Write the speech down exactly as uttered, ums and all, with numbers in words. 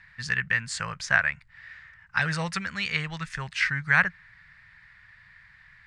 that had been so upsetting. I was ultimately able to feel true gratitude